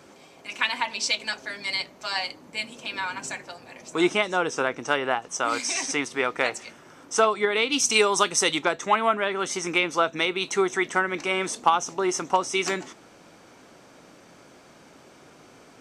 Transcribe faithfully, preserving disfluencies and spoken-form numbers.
And it kind of had me shaken up for a minute, but then he came out and I started feeling better. So well, you can't notice it, I can tell you that, so it seems to be okay. That's good. So you're at eighty steals. Like I said, you've got twenty-one regular season games left, maybe two or three tournament games, possibly some postseason.